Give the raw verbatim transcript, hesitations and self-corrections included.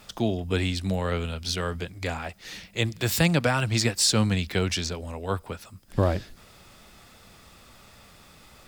school, but he's more of an observant guy. And the thing about him, he's got so many coaches that want to work with him. Right.